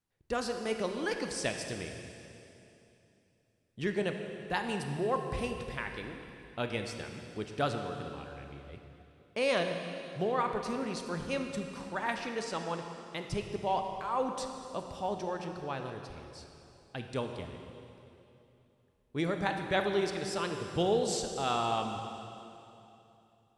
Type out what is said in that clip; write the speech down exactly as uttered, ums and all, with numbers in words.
Doesn't make a lick of sense to me. You're gonna, that means more paint packing against them, which doesn't work in the modern N B A, and more opportunities for him to crash into someone and take the ball out of Paul George and Kawhi Leonard's hands. I don't get it. We heard Patrick Beverley is going to sign with the Bulls. Um,